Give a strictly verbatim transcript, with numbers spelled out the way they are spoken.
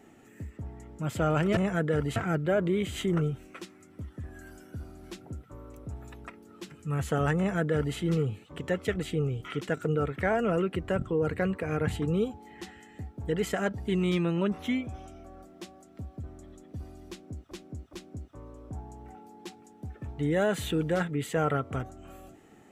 Masalahnya ada di ada di sini. Masalahnya ada di sini. Kita cek di sini. Kita kendorkan lalu kita keluarkan ke arah sini. Jadi saat ini mengunci, dia sudah bisa rapat.